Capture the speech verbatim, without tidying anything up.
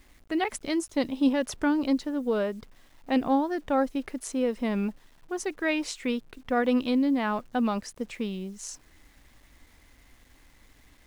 The next instant he had sprung into the wood, and all that Dorothy could see of him was a gray streak darting in and out amongst the trees.